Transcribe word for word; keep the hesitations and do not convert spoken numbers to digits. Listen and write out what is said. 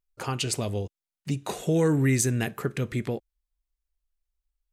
conscious level, the core reason that crypto people